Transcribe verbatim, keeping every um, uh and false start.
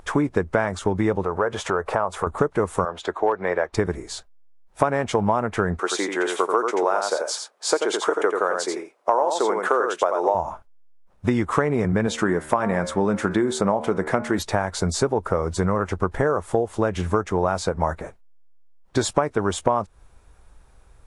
tweet that banks will be able to register accounts for crypto firms to coordinate activities. Financial monitoring procedures for virtual assets, such as cryptocurrency, are also encouraged by the law. The Ukrainian Ministry of Finance will introduce and alter the country's tax and civil codes in order to prepare a full-fledged virtual asset market. Despite the response